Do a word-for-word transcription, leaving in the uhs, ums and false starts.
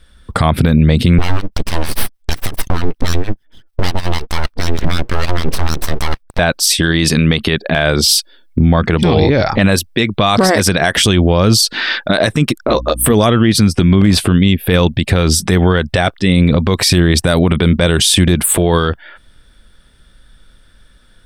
We're confident in making that series and make it as marketable oh, yeah. and as big box right. as it actually was. Uh, I think uh, for a lot of reasons, the movies for me failed because they were adapting a book series that would have been better suited for